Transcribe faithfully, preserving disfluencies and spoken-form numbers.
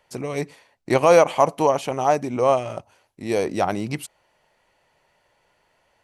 اللي هو إيه، يغيّر حارته عشان عادي اللي هو ي يعني يجيب